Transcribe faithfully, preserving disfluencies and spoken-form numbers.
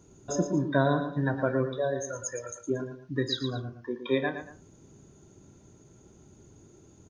Está sepultada en la parroquia de San Sebastián de su Antequera.